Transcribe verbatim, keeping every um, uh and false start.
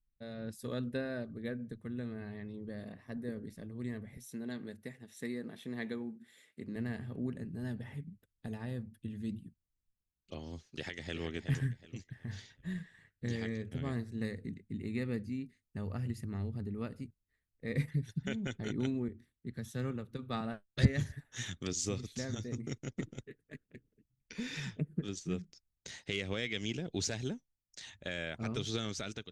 السؤال ده بجد كل ما يعني ب- حد ما بيسأله لي انا بحس ان انا مرتاح نفسيا عشان هجاوب ان انا هقول ان انا بحب العاب الفيديو. اه، دي حاجة دي حلوة حاجة جدا. حلوة جدا. دي حاجة آه، حلوة طبعا جدا. ال- ال- الإجابة دي لو أهلي سمعوها دلوقتي آه، هيقوموا يكسروا اللابتوب عليا ومش بالظبط. لاعب تاني. بالظبط. هي هواية جميلة وسهلة. آه، حتى اه. خصوصا لما سألتك